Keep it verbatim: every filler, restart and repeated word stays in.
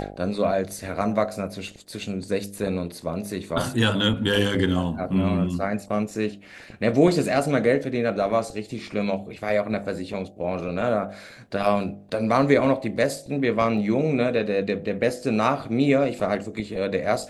dann so als Heranwachsender zwisch- zwischen sechzehn und zwanzig war Ach es ja, ne? Ja, ja, genau. ja, ne, Mhm. zweiundzwanzig. Ne, wo ich das erste Mal Geld verdient habe, da war es richtig schlimm. Auch ich war ja auch in der Versicherungsbranche, ne? Da, da und dann waren wir auch noch die Besten. Wir waren jung, ne? Der, der, der, der Beste nach mir. Ich war halt wirklich äh, der Erste